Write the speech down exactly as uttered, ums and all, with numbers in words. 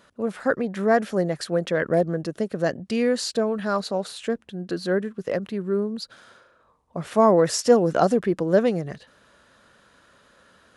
It would have hurt me dreadfully next winter at Redmond to think of that dear stone house all stripped and deserted with empty rooms, or far worse still, with other people living in it.